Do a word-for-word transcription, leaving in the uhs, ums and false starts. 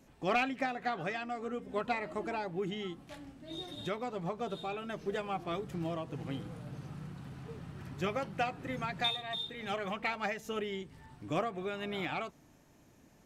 कराली काल का भयानक रूप कटार खोकरा बुही जगत भगत पालने पूजा मा पाउठ मरत भई जगतदात्री माँ कालरात्रि नरघटा माहेश्वरी गर्भ गजनी आरत